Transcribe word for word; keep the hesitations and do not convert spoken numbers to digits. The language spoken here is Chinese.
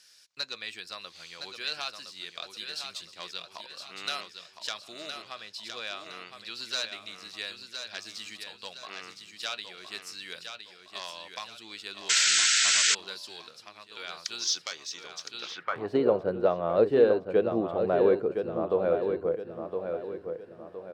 那个没选上的朋友，我觉得他自己也把自己的心情调整好了。那想服务不怕没机会啊，你就是在邻里之间还是继续走动嘛，还是继续家里有一些资源，呃，帮助一些弱势，常常都有在做的。对啊，就是失败也是一种成长，也是一种成长啊。而且卷土重来未可知嘛，都还有机会，都还有机会，都还有。